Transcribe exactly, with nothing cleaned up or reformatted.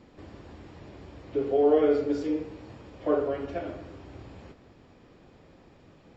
Devorah is missing part of her antenna.